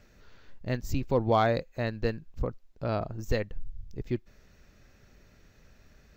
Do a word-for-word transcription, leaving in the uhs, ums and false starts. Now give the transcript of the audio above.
and C for Y, and then for uh, Z. If you